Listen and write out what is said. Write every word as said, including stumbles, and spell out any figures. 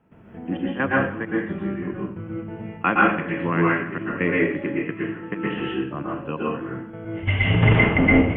Did you have that thing to do? I've been exploring different ways to give you different finishes on the silver.